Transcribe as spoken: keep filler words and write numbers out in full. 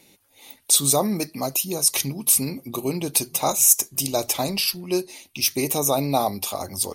Zusammen mit Matthias Knutzen gründete Tast die Lateinschule, die später seinen Namen tragen sollte.